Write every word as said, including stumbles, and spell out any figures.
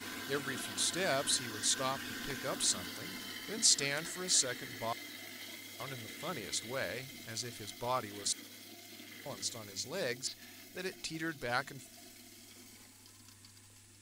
Every few steps, he would stop to pick up something, then stand for a second bow down in the funniest way, as if his body was balanced on his legs, that it teetered back and